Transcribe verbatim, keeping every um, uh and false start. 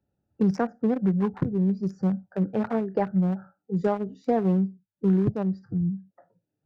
Il s'inspire de beaucoup de musiciens comme Erroll Garner, George Shearing ou Louis Armstrong.